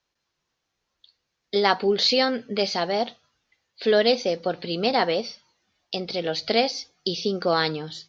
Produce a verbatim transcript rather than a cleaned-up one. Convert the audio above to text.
La pulsión de saber florece por primera vez entre los tres y cinco años.